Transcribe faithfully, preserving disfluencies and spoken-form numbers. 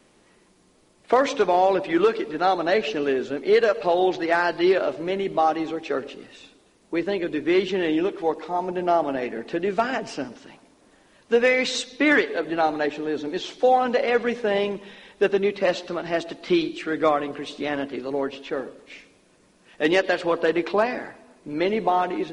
First of all, if you look at denominationalism, it upholds the idea of many bodies or churches. We think of division and you look for a common denominator to divide something. The very spirit of denominationalism is foreign to everything that the New Testament has to teach regarding Christianity, the Lord's church. And yet that's what they declare. Many bodies